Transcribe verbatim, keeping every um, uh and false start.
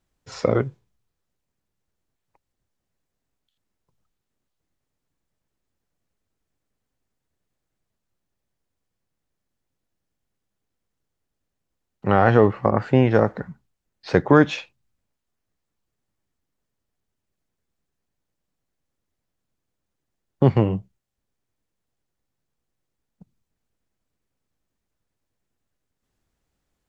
sabe? Ah, já ouvi falar assim já, cara. Você curte? Uhum.